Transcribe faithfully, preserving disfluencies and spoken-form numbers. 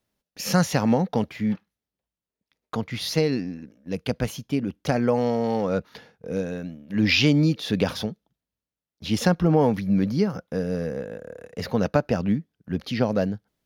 Sincèrement, quand tu quand tu sais l la capacité, le talent, heu, hem, le génie de ce garçon, j'ai simplement envie de me dire, heu: «Est-ce qu'on n'a pas perdu le petit Jordan?»